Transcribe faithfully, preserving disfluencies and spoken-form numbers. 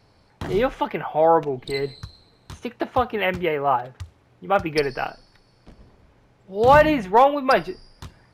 Yeah, you're fucking horrible, kid. Stick to fucking N B A Live. You might be good at that. What is wrong with my...